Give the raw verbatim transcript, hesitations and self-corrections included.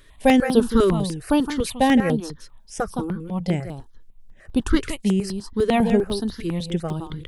friends or foes, French or Spaniards, succour or death. Betwixt these were their hopes and fears divided.